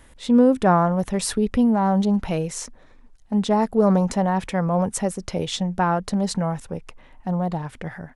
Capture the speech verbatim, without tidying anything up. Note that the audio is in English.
She moved on with her sweeping, lounging pace, and Jack Wilmington, after a moment's hesitation, bowed to Miss Northwick and went after her.